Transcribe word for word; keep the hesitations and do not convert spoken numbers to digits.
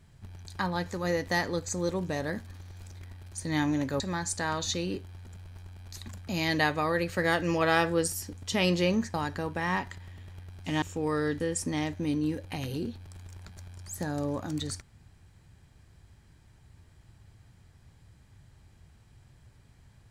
I like the way that that looks a little better. So now I'm going to go to my style sheet, and I've already forgotten what I was changing, so I go back and I for this nav menu A. So I'm just